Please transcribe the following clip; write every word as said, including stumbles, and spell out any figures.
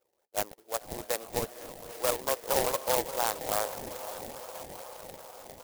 And what we then put, well, not all, all plants are